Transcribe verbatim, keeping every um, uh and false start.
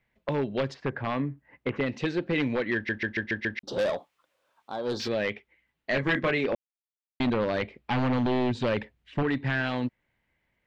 oh, what's to come? It's anticipating what your tail. I was like, everybody, they're like, I want to lose like forty pounds.